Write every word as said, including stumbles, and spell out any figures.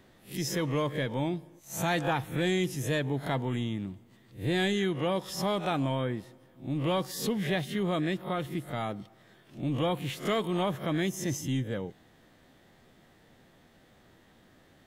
que seu bloco é bom. Sai da frente, Zé Bocabulino. Vem aí o bloco só da nós. Um bloco subjetivamente qualificado. Um bloco estrogonoficamente sensível.